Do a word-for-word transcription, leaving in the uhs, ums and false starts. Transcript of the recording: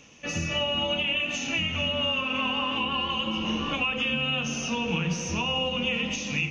Солнечный город в Одессу, мой солнечный